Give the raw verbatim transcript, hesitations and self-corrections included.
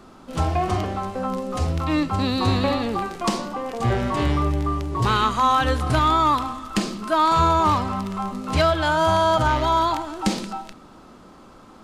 Mm-hmm. My heart is gone, gone. Your love I want